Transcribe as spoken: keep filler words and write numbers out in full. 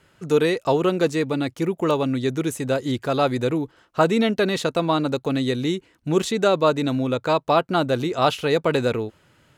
ದೊರೆ ಔರಂಗಜೇಬನ ಕಿರುಕುಳವನ್ನು ಎದುರಿಸಿದ ಈ ಕಲಾವಿದರು ಹದಿನೆಂಟನೇ ಶತಮಾನದ ಕೊನೆಯಲ್ಲಿ ಮುರ್ಷಿದಾಬಾದಿನ ಮೂಲಕ ಪಾಟ್ನಾದಲ್ಲಿ ಆಶ್ರಯ ಪಡೆದರು.